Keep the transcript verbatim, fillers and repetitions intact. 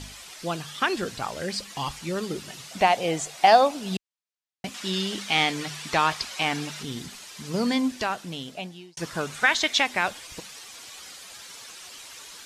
one hundred dollars off your Lumen. That is L U E N dot M E. Lumen dot me, and use the code FRESH at checkout.